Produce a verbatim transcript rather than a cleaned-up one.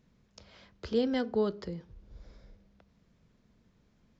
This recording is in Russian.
племя готы